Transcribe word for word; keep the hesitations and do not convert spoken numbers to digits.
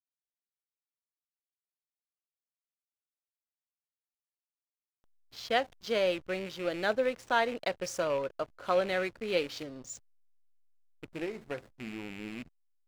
Chef Jay brings you another exciting episode of Culinary Creations. For today's recipe, you'll need